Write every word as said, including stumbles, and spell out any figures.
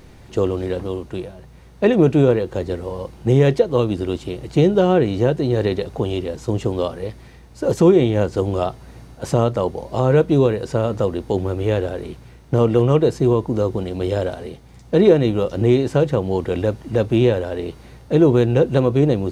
ကျော်လွန်နေတာမျိုးတို့တွေ့ရတယ်အဲ့လိုမျိုးတွေ့ရတဲ့အခါကျတော့နေရာကျသွားပြီဆိုလို့ရှိရင်အကျဉ်းသားတွေရတဲ့ရတဲ့အခွင့်အရေးတွေဆုံးရှုံးသွားတယ်အစိုးရရဆုံးကအစားအသောက်ပေါ့အာဟာရပြည့်ဝတဲ့အစားအသောက်တွေပုံမှန်မရတာတွေနောက်လုံလောက်တဲ့ဆေးဝါးကုသခွင့်တွေမရတာတွေအဲ့ဒီအနေပြီးတော့အနေအစားချောင်မှုအတွက်လက်လက်ပေးရတာတွေအဲ့လိုပဲလက်မပေးနိုင်ဘူး